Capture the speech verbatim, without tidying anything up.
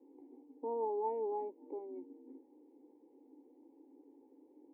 лала лай лай тони